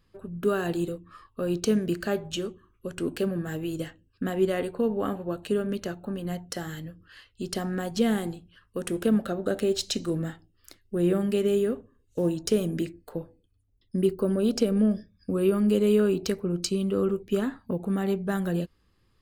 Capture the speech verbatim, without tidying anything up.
ku ddwaliro oyite mu bikajjo otuuke mu Mabira. Mabira aliko obuwanvu bwa kilomita kkumi na ttaano. Yita mu Majaani otuuke mu kabuga k'Ekitigoma. Weeyongereyo oyite Mbikko. Mbikko muyitemu weeyongereyo oyite ku lutindo olupya okumala ebbanga lya